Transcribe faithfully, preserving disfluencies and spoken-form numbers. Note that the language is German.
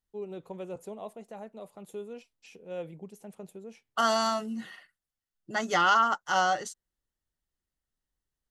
du eine Konversation aufrechterhalten auf Französisch? Äh, wie gut ist dein Französisch? Ähm, naja, äh, es